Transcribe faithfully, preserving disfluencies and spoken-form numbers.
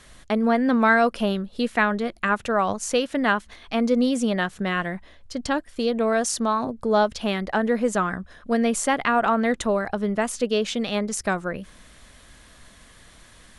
And when the morrow came, he found it, after all, safe enough and an easy enough matter to tuck Theodora's small, gloved hand under his arm when they set out on their tour of investigation and discovery.